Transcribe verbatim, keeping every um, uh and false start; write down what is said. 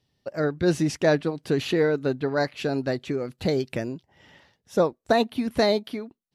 or busy schedule to share the direction that you have taken. So thank you, thank you.